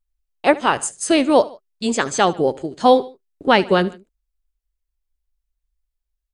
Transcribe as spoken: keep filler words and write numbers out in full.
AirPods 脆弱，音响效果普通，外观